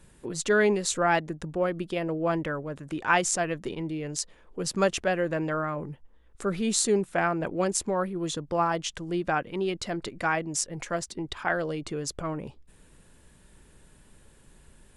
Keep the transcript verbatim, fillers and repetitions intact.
It was during this ride that the boy began to wonder whether the eyesight of the Indians was much better than their own, for he soon found that once more he was obliged to leave out any attempt at guidance and trust entirely to his pony.